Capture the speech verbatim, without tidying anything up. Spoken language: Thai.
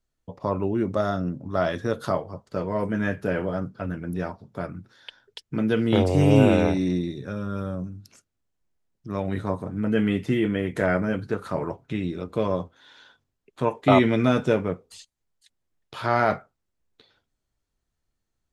พอรู้อยู่บ้างหลายเทือกเขาครับแต่ก็ไม่แน่ใจว่าอันอันไหนมันยาวกว่ากันมันจะมีอ่ที่าเอ่อลองวิเคราะห์ก่อนมันจะมีที่อเมริกาน่าจะเป็นเทือกเขาล็อกกี้แล้วก็ล็อกกี้มันครับน่าจะแบบพาด